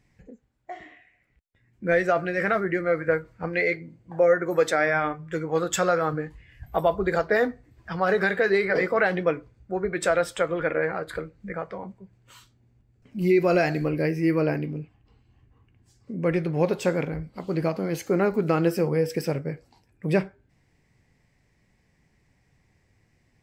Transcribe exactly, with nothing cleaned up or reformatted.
Guys आपने देखा ना वीडियो में, अभी तक हमने एक बर्ड को बचाया जो कि बहुत अच्छा लगा हमें। अब आपको दिखाते हैं हमारे घर का एक, एक और एनिमल, वो भी बेचारा स्ट्रगल कर रहा है आजकल। दिखाता हूँ आपको ये वाला एनिमल गाइस, ये वाला एनिमल, बट ये तो बहुत अच्छा कर रहा है। आपको दिखाता हूँ, इसको ना कुछ दाने से हो गया इसके सर पे। रुक जा।